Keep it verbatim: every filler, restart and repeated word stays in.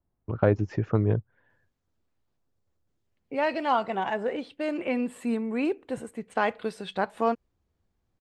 ein Reiseziel von mir. Ja, genau, genau. Also ich bin in Siem Reap, das ist die zweitgrößte Stadt von